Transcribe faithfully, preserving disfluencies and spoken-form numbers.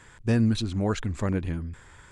Then Missus Morse confronted him.